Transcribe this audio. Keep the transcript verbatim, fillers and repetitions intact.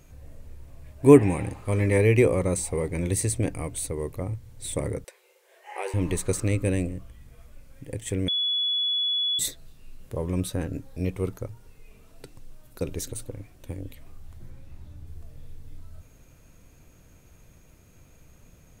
Good morning. All India radio और आज सबक एनालिसिस में आप सबों का स्वागत है। आज हम डिस्कस नहीं करेंगे, एक्चुअल में प्रॉब्लम्स हैं नेटवर्क का, तो कल डिस्कस करेंगे। Thank you.